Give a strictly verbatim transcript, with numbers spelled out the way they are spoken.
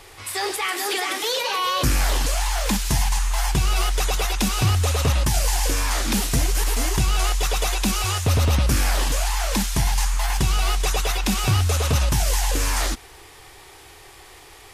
Sometimes you gotta be there.